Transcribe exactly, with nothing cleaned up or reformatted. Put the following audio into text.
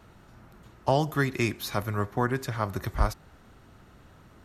All great apes have been reported to have the capacity